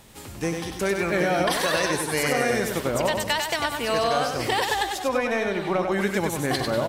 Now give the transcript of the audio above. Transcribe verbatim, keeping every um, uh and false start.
電気トイレの電気つかないですね。つかないですとかよ。チカチカしてますよ。人がいないのにブランコ揺れてますねとかよ。